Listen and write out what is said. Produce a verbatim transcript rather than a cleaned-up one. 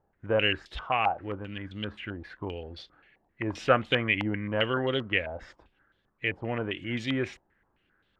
that is taught within these mystery schools is something that you never would have guessed. It's one of the easiest